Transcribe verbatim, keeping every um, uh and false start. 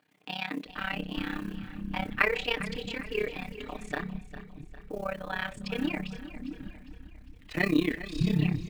and I am an Irish dance teacher here in Tulsa for the last ten years. Ten years? Ten years.